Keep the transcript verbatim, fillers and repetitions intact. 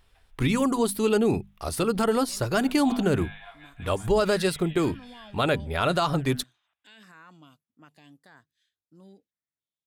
Pre owned వస్తువులను అసలు ధరలో సగానికే అమ్ముతున్నారు. డబ్బు ఆదా చేసుకుంటూ మన జ్ఞానదాహం తీర్చు